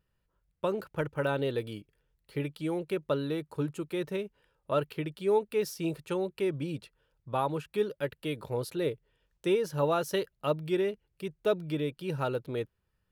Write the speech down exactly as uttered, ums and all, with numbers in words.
पंख फडफडाने लगी, खिड़कियों के पल्ले खुल चुके थे, और खिड़कियों के सींखचों के बीच, बामुश्किल अटके घोंसले, तेज़ हवा से अब गिरे, कि तब गिरे की हालत में